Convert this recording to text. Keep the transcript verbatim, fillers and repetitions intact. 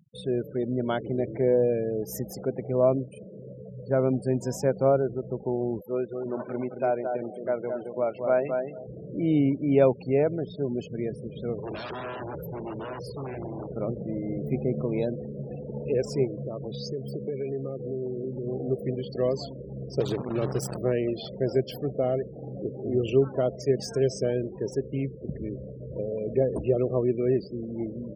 Foi a minha máquina que a cento e cinquenta quilómetros, já vamos em dezassete horas, eu estou com os dois, não me permite estar em termos de carga musculares bem, e, e é o que é, mas é uma experiência extraordinária. Pronto, e fiquei cliente. É assim, estavas sempre super animado no, no, no fim dos troços, ou seja, nota-se que vens, que vens a desfrutar. Eu julgo que há de ser estressante, cansativo, porque uh, guiar um Rally dois e,